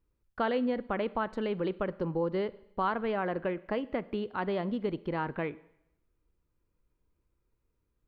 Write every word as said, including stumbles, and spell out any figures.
கலைஞர் படைப்பாற்றலை வெளிப்படுத்தும் போது பார்வையாளர்கள் கைத்தட்டி அதை அங்கீகரிக்கிறார்கள்.